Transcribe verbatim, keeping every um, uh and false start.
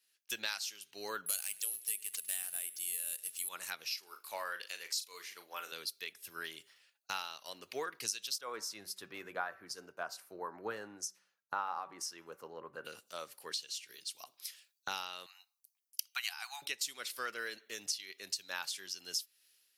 the Masters board, but I don't think it's a bad idea if you want to have a short card and exposure to one of those big three uh, on the board, because it just always seems to be the guy who's in the best form wins, uh, obviously with a little bit of, of course history as well. Um, but yeah, I won't get too much further in, into into Masters in this